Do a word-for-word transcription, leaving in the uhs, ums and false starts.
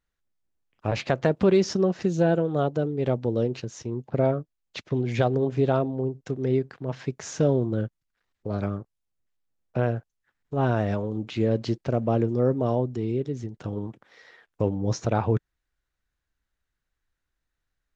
Acho que até por isso não fizeram nada mirabolante assim pra, tipo, já não virar muito meio que uma ficção, né? Lá, é, lá é um dia de trabalho normal deles, então vamos mostrar a